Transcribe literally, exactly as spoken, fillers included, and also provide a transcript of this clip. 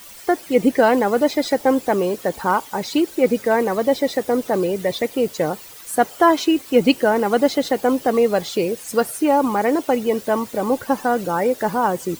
सप्तत्यधिकनवदशशतं तमे तथा अशीत्यधिकनवदशशतं तमे दशके च सप्ताशीत्यधिकनवदशशतं तमे वर्षे स्वस्य मरणपर्यन्तं प्रमुखः गायकः आसीत्।